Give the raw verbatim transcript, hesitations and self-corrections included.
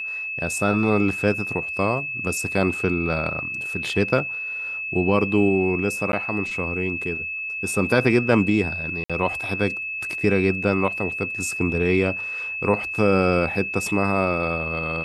يعني السنة اللي فاتت روحتها، بس كان في ال في الشتاء. وبرضو لسه رايحة من شهرين كده. استمتعت جدا بيها، يعني رحت حتت كتيرة جدا. رحت مكتبة الإسكندرية، رحت حتة اسمها